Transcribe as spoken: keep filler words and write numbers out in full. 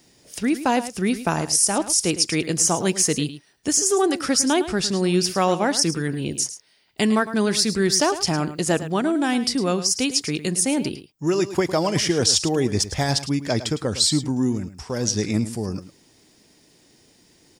thirty-five thirty-five South State Street in Salt Lake City. This is the one that Chris and I personally use for all of our Subaru needs. And Mark Miller Subaru Southtown is at one oh nine two oh State Street in Sandy. Really quick, I want to share a story. This past week, I took our Subaru Impreza in for an